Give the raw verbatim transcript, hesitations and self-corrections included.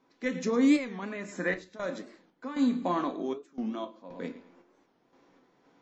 કે જોઈએ મને શ્રેષ્ઠ જ કંઈ પણ ઓછું ન ખપે.